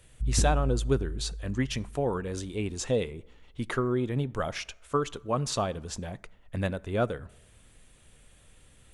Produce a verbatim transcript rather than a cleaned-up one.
He sat on his withers, and reaching forward as he ate his hay, he curried and he brushed, first at one side of his neck, and then at the other.